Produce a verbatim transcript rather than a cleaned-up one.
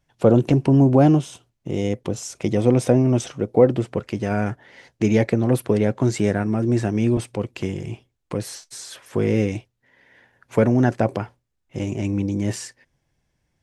Fueron tiempos muy buenos, eh, pues que ya solo están en nuestros recuerdos, porque ya diría que no los podría considerar más mis amigos, porque pues fue, fueron una etapa en, en mi niñez.